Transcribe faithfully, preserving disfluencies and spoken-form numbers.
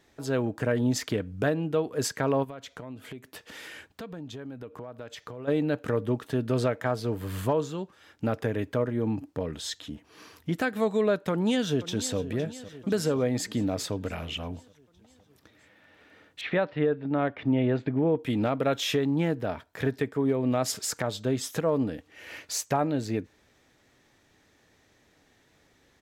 władze ukraińskie będą eskalować konflikt, to będziemy dokładać kolejne produkty do zakazu wwozu na terytorium Polski. I tak w ogóle to nie życzy sobie, by Zełenski nas obrażał. Świat jednak nie jest głupi, nabrać się nie da. Krytykują nas z każdej strony. Stany Zjednoczone